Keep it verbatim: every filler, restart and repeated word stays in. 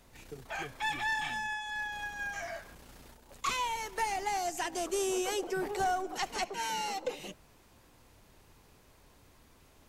É, beleza de dia, hein, Turcão?